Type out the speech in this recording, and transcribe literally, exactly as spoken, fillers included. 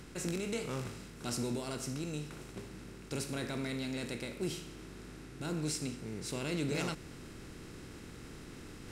segini deh. Hmm. Pas gue bawa alat segini, terus mereka main yang liatnya kayak, wih bagus nih, suaranya juga enak.